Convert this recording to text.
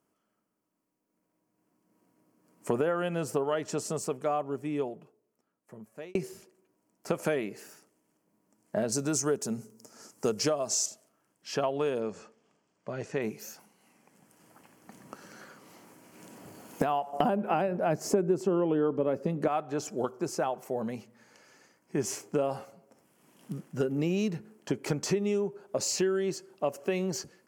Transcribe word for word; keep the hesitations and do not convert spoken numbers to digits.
For therein is the righteousness of God revealed, from faith to faith. As it is written, the just shall live by faith. Now, I, I, I said this earlier, but I think God just worked this out for me. Is the, the need to continue a series of things